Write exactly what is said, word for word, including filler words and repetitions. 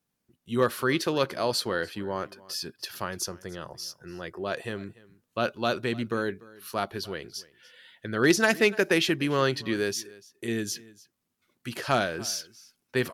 you are free to look elsewhere if you want to, to find something else, and like let him let let baby bird flap his wings. And the reason I think that they should be willing to do this is because they've